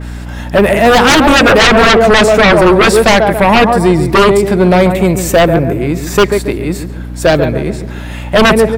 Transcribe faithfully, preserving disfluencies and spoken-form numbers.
And, and the idea that L D L cholesterol is a risk factor for heart disease dates to the nineteen seventies, sixties, seventies. And it's